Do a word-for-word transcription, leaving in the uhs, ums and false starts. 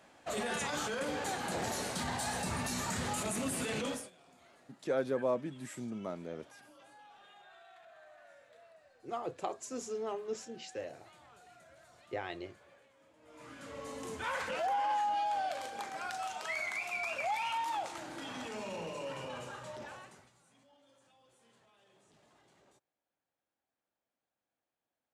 In der Tasche? Was musst du denn los? Ki acaba bir düşündüm ben de, evet. Na, tatsızın anlasın işte ya. Yani.